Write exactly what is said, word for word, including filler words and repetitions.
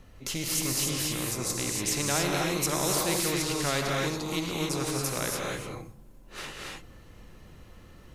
tiefsten Tiefen unseres Lebens, hinein in unsere Ausweglosigkeit und in unsere Verzweiflung.